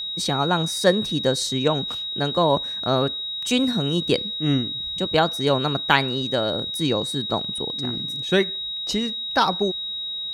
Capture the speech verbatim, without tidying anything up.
想要让身体的使用能够呃均衡一点，嗯，就不要只有那么单一的自由式动作这样子。嗯、所以其实大部